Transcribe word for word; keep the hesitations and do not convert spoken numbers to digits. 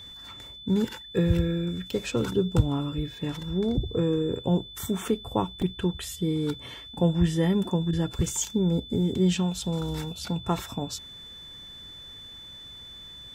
Mais euh, quelque chose de bon arrive vers vous. Euh, on vous fait croire plutôt que c'est qu'on vous aime, qu'on vous apprécie, mais les gens sont, sont pas francs.